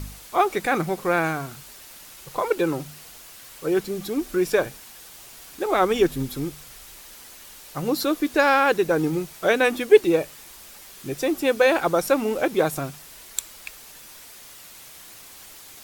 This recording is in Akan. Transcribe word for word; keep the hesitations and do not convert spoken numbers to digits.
ɔnkeka ne ho koraa. Ɛkɔm de no, ɔyɛ tuntum firi sɛ ne maame yɛ tuntum. Ahosuo fitaa deda ne mu. Ɔyɛ nantwi bi deɛ. Ne tenten bɛyɛ abasa mu aduasa.